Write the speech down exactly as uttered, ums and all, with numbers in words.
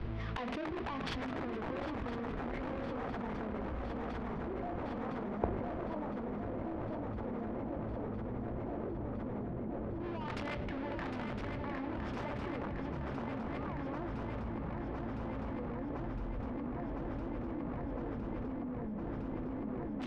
Affirmative action for the